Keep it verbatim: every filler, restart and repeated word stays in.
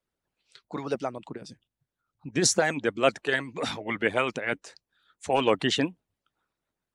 This time, the blood camp will be held at four locations.